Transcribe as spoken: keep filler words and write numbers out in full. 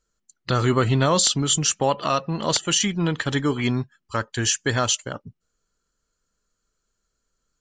Darüber hinaus müssen Sportarten aus verschiedenen Kategorien praktisch beherrscht werden.